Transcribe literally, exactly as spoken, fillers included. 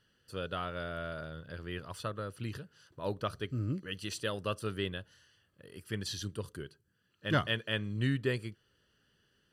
dat we daar uh, er weer af zouden vliegen. Maar ook dacht ik, mm-hmm. weet je, stel dat we winnen. Ik vind het seizoen toch kut. En, ja. en, en nu denk ik,